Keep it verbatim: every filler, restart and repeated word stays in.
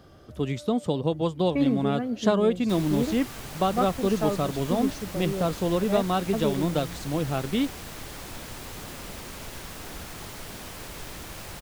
Tojikiston solҳо боз доғ мемонад. Шароити номуносиб, бадрафторӣ бо сарбозон, меҳтарсолорӣ ва марги ҷавонон дар қисмҳои ҳарбӣ